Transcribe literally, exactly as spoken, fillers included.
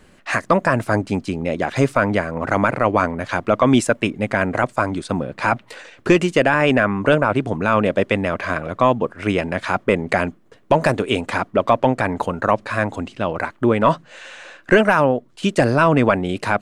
หากต้องการฟังจริงๆเนี่ยอยากให้ฟังอย่างระมัดระวังนะครับแล้วก็มีสติในการรับฟังอยู่เสมอครับเพื่อที่จะได้นำเรื่องราวที่ผมเล่าเนี่ยไปเป็นแนวทางแล้วก็บทเรียนนะครับเป็นการป้องกันตัวเองครับแล้วก็ป้องกันคนรอบข้างคนที่เรารักด้วยเนาะเรื่องราวที่จะเล่าในวันนี้ครับ